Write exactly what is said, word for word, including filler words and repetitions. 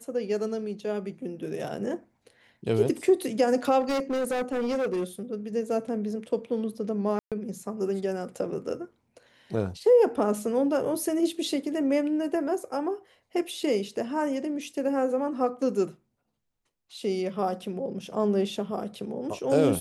da yaranamayacağı bir gündür yani. Gidip Evet. kötü yani kavga etmeye zaten yer arıyorsundur. Bir de zaten bizim toplumumuzda da malum insanların genel tavırları. Evet. Şey yaparsın ondan o seni hiçbir şekilde memnun edemez ama hep şey işte her yere müşteri her zaman haklıdır şeyi hakim olmuş, anlayışa hakim A- olmuş. Onun Evet.